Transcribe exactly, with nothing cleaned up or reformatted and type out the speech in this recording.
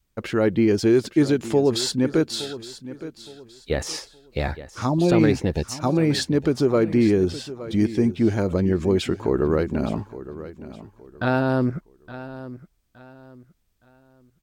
Capture ideas. Is is it full of snippets? Yes. Yeah. How many, so many snippets. How many snippets of ideas do you think you have on your voice recorder right now? Um. Um. Um.